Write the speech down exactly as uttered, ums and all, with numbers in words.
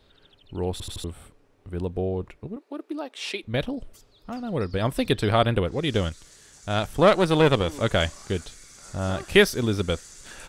raw sort of villa board. Would it be like sheet metal? I don't know what it'd be. I'm thinking too hard into it. What are you doing? Uh, flirt with Elizabeth. Okay, good. Uh, kiss Elizabeth.